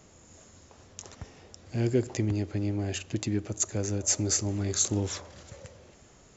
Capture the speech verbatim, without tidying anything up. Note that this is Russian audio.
а как ты меня понимаешь кто тебе подсказывает смысл моих слов